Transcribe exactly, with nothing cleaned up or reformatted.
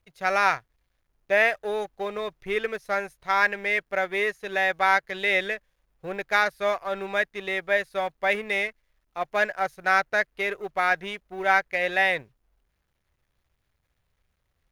छलाह, तेँ ओ कोनो फिल्म संस्थानमे प्रवेश लयबाक लेल हुनकासँ अनुमति लेबयसँ पहिने अपन स्नातक केर उपाधि पूरा कयलनि।